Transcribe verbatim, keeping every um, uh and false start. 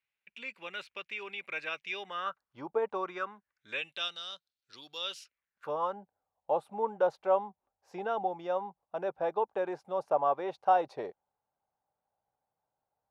કેટલીક વનસ્પતિઓની પ્રજાતિઓમાં Eupatorium, Lantana, રૂબસ, Fern, Osmundastrum, cinnamomeum અને ફેગોપ્ટેરિસનો સમાવેશ થાય છે.